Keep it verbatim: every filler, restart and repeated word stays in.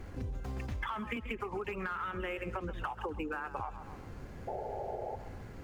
Transitievergoeding naar aanleiding van de strafschuld die we hebben af.